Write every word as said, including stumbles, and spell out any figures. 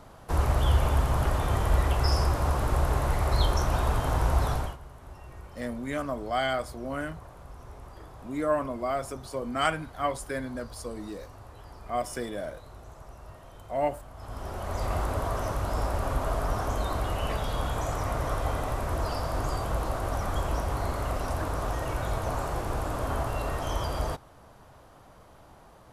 And we on the last one. We are on the last episode. Not an outstanding episode yet. I'll say that. Off.